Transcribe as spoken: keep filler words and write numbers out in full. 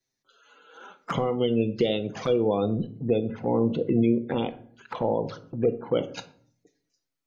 Carmen and Dan Klawon then formed a new act called The Quick.